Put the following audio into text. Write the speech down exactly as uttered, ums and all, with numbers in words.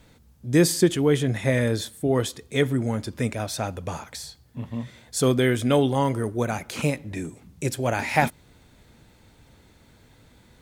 This situation has forced everyone to think outside the box. Mm-hmm. So there's no longer what I can't do. It's what I have